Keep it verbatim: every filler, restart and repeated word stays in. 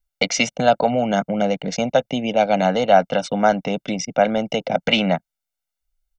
Existe en la comuna una decreciente actividad ganadera trashumante, principalmente caprina.